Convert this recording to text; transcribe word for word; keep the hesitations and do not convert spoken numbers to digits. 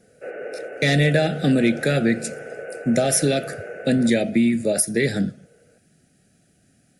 Canada America ਵਿੱਚ ਦਸ ਲੱਖ ਪੰਜਾਬੀ ਵੱਸਦੇ ਹਨ